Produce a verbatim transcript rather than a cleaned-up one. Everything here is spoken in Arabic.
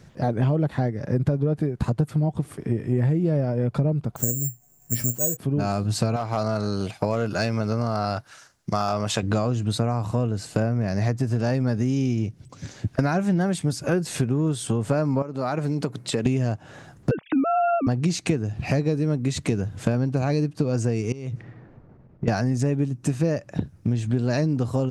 يعني هقول لك حاجه، انت دلوقتي اتحطيت في موقف يا هي يا يا كرامتك، فاهمني؟ مش مساله لا فلوس. بصراحة أنا الحوار القايمة ده أنا ما ما شجعوش بصراحة خالص، فاهم؟ يعني حتة القايمة دي أنا عارف إنها مش مسألة فلوس، وفاهم برضو عارف إن أنت كنت شاريها. ما تجيش كده الحاجة دي، ما تجيش كده، فاهم؟ أنت الحاجة دي بتبقى زي إيه، يعني زي بالاتفاق، مش بالعند خالص.